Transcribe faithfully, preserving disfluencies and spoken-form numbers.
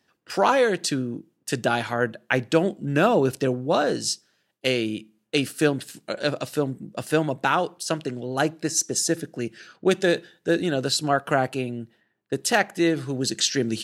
prior to to Die Hard, I don't know if there was a a film a film a film about something like this specifically, with the the you know the smart cracking detective who was extremely